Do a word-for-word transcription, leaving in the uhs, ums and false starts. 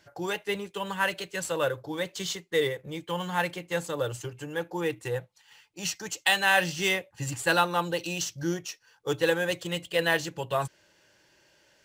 Kuvvet ve Newton'un hareket yasaları, kuvvet çeşitleri, Newton'un hareket yasaları, sürtünme kuvveti, iş güç enerji, fiziksel anlamda iş güç, öteleme ve kinetik enerji, potansiyel